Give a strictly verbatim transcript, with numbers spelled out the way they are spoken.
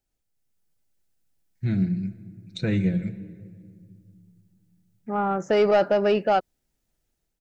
हम्म। सही कह रहे हो। हाँ सही बात है, वही कहा।